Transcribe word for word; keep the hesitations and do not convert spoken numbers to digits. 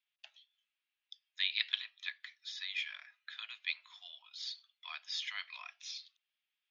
The epileptic seizure could have been caused by the strobe lights.